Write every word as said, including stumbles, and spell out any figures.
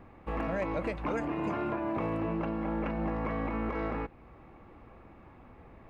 All right. Okay. All right. Okay.